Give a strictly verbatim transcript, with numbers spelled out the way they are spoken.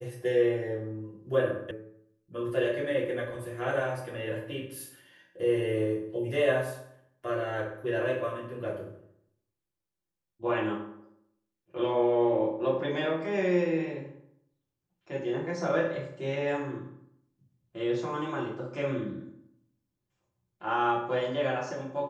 Este, mm, bueno, eh, me gustaría que me, que me aconsejaras, que me dieras tips eh, o ideas para cuidar adecuadamente un gato. Bueno, lo, lo primero que, que tienes que saber es que mm, ellos son animalitos que mm, ah, pueden llegar a ser un poco